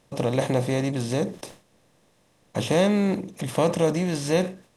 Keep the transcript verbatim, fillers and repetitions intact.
الفترة اللي احنا فيها دي بالذات، عشان الفترة دي بالذات